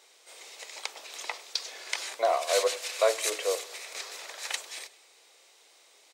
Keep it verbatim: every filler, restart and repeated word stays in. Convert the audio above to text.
Now, I would like you to